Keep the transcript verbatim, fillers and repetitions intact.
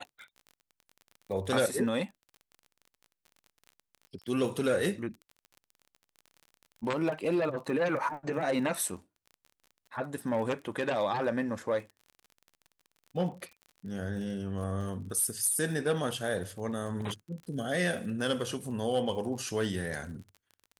لو طلع حاسس انه ايه؟ ايه. بتقول لو طلع ايه؟ ب- بقول لك الا لو طلع له حد بقى ينافسه، حد في موهبته كده او اعلى منه شويه. ممكن. يعني ما بس في السن ده مش عارف، هو انا مش كنت معايا ان انا بشوف ان هو مغرور شوية يعني.